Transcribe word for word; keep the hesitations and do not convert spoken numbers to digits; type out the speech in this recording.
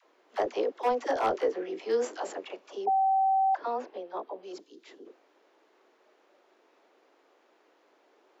but they pointed out that the reviews are subjective. Accounts may not always be true.